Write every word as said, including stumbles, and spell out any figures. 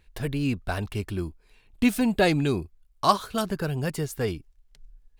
మెత్తటి ఈ ప్యాన్కేక్లు టిఫిన్ టైంను ఆహ్లాదకరంగా చేస్తాయి.